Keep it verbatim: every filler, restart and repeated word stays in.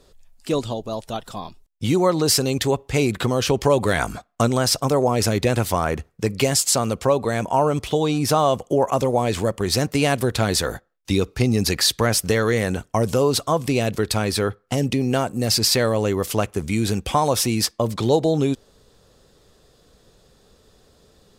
guildhall wealth dot com. You are listening to a paid commercial program. Unless otherwise identified, the guests on the program are employees of or otherwise represent the advertiser. The opinions expressed therein are those of the advertiser and do not necessarily reflect the views and policies of Global News.